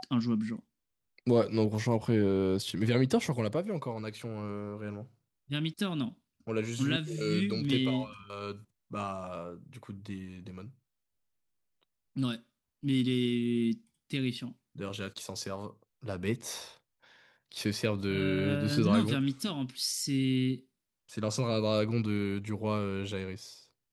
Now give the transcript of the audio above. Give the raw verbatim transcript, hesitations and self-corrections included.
injouable, genre. Ouais, non, franchement, après. Euh, si... Mais Vermithor, je crois qu'on l'a pas vu encore en action euh, réellement. Vermithor, non. On l'a juste on vu, l'a vu euh, dompté mais... par euh, bah, du coup des démons. Ouais, mais il est terrifiant. D'ailleurs, j'ai hâte qu'ils s'en servent. La bête. Qui se servent de, euh, de ce dragon. Non, Vermithor, en plus, c'est. C'est l'ancien dragon de, du roi euh, Jaehaerys.